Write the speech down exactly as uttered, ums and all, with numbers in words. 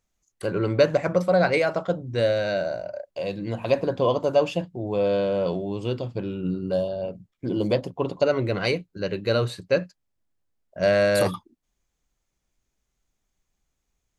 الأولمبياد بحب أتفرج على إيه أعتقد آه، من الحاجات اللي بتبقى واخدة دوشة و- وزيطة في ال- في الأولمبياد كرة القدم الجماعية للرجالة والستات. آه، صح.